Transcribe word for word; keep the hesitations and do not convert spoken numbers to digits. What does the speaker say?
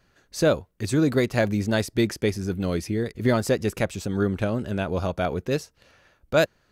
So it's really great to have these nice big spaces of noise here. If you're on set, just capture some room tone and that will help out with this. But